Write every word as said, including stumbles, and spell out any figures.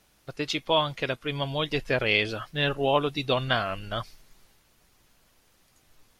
Partecipò anche la prima moglie Teresa, nel ruolo di Donna Anna.